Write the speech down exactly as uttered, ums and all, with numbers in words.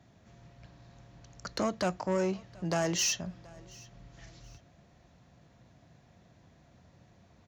кто такой дальше